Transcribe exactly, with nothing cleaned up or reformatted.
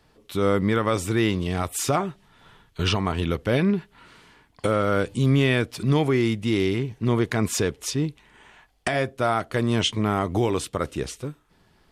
Мировоззрение отца, Жан-Мари Ле Пен, имеет новые идеи, новые концепции. Это, конечно, голос протеста.